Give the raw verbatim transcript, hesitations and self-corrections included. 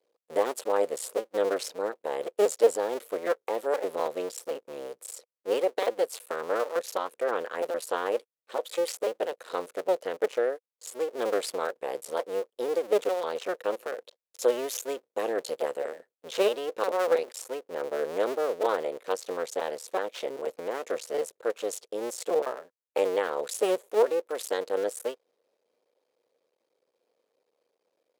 That's why the Sleep Number Smart Bed is designed for your ever-evolving sleep needs. Need a bed that's firmer or softer on either side? Helps you sleep at a comfortable temperature? Sleep Number Smart Beds let you individualize your comfort, so you sleep better together. J D Power ranks Sleep Number number one in customer satisfaction with mattresses purchased in-store. And now, save forty percent on the Sleep